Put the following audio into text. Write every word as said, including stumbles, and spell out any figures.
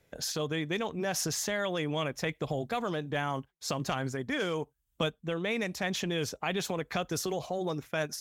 So they, they don't necessarily want to take the whole government down. Sometimes they do, but their main intention is, I just want to cut this little hole in the fence